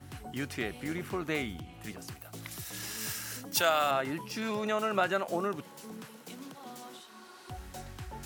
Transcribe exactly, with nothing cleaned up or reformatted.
유투의 Beautiful Day 들으셨습니다. 자, 일 주년을 맞이하는 오늘부터